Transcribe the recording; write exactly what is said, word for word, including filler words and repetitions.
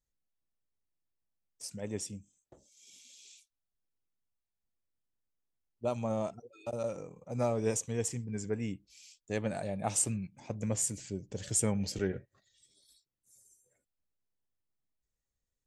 اسماعيل ياسين. لا ما آه، انا اسماعيل ياسين بالنسبه لي تقريبا يعني احسن حد مثل في تاريخ السينما المصريه.